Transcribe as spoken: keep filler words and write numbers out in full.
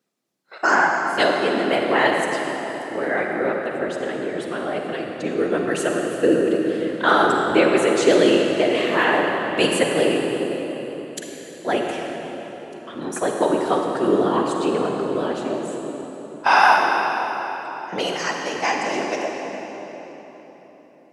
So in the Midwest, where I grew up the first nine years of my life, and I do remember some of the food, um, there was a chili that had basically like, almost like what we call goulash. Do you know what goulash is? Uh, I mean, I think I do, but